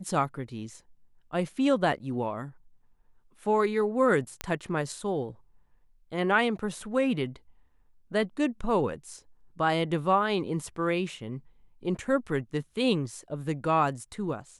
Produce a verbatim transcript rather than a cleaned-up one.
Socrates, I feel that you are, for your words touch my soul, and I am persuaded that good poets, by a divine inspiration, interpret the things of the gods to us.